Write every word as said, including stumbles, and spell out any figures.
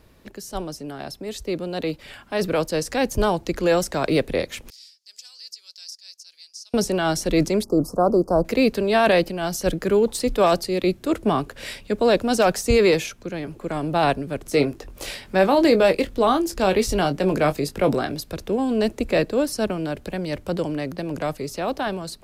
kas samazinājās mirstība un arī aizbraucēju skaits nav tik liels kā iepriekš. Samazinās arī dzimstības rādītāji krīt un jārēķinās ar grūtu situāciju arī turpmāk, jo paliek mazāk sieviešu, kuriem, kurām bērni var dzimt. Vai valdībai ir plāns, kā risināt demogrāfijas problēmas? Par to un ne tikai to sarunu ar premjeru padomnieku demogrāfijas jautājumos